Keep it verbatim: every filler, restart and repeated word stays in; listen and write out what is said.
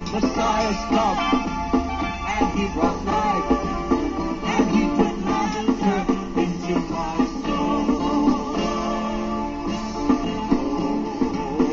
Messiah stopped, and he brought life, and he did not enter into my soul.